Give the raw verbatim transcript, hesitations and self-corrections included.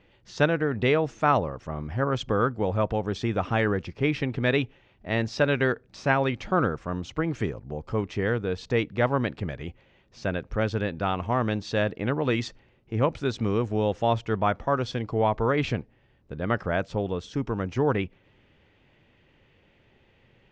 Senator Dale Fowler from Harrisburg will help oversee the Higher Education Committee, and Senator Sally Turner from Springfield will co-chair the State Government Committee. Senate President Don Harmon said in a release he hopes this move will foster bipartisan cooperation. The Democrats hold a supermajority